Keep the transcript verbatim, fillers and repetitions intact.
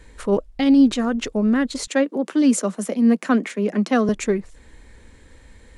for any judge or magistrate or police officer in the country and tell the truth.